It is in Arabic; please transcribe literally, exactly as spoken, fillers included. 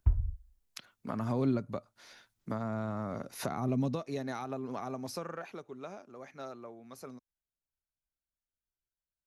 ما انا هقول لك بقى. ما فعلى مدار يعني على على مسار الرحله كلها، لو احنا لو مثلا